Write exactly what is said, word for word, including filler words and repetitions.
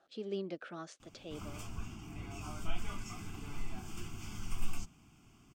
She leaned across the table.